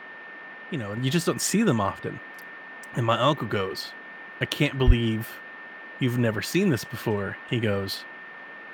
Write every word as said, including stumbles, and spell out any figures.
you know, you just don't see them often. And my uncle goes, I can't believe you've never seen this before. He goes,